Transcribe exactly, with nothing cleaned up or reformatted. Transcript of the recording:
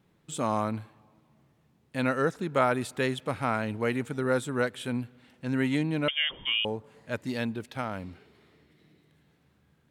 goes on, and our earthly body stays behind, waiting for the resurrection and the reunion of the soul at the end of time.